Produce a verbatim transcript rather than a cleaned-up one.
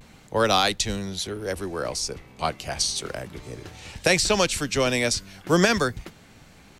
or at iTunes or everywhere else that podcasts are aggregated. Thanks so much for joining us. Remember,